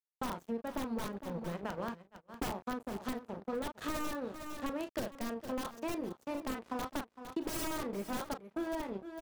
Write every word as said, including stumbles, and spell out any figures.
ต่อชีวิตประจำวันของแม้แบบว่าต่อความสัมพันธ์ของคนรอบข้างทำให้เกิดการทะเลาะเช่นเช่นการทะเลาะกับที่บ้านหรือทะเลาะกับเพื่อน